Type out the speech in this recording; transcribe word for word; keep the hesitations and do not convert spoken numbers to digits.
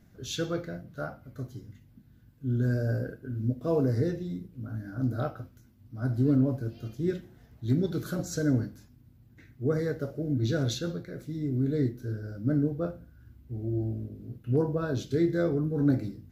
الشبكة تاع التطهير. المقاولة هذه عندها عقد مع الديوان الوطني للتطهير لمدة خمس سنوات، وهي تقوم بجهر الشبكة في ولاية منوبة وطبربة جديدة والمرنقية.